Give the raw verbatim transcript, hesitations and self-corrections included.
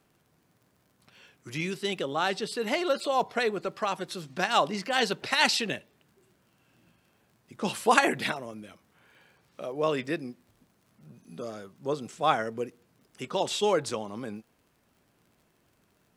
Do you think Elijah said, hey, let's all pray with the prophets of Baal? These guys are passionate. He called fire down on them. Uh, well, he didn't. Uh, wasn't fire, but he called swords on them. And